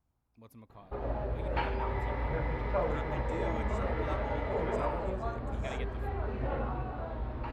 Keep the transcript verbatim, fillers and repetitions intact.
What's it called? Well, you don't have an I do. I just have a really old one. I don't use it. You gotta get the.